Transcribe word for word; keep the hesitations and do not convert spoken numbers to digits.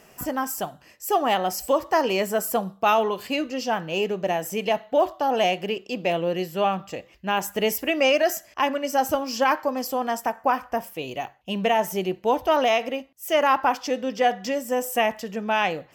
vacinação. São elas Fortaleza, São Paulo, Rio de Janeiro, Brasília, Porto Alegre e Belo Horizonte. Nas três primeiras, a imunização já começou nesta quarta-feira. Em Brasília e Porto Alegre, será a partir do dia dezessete de maio.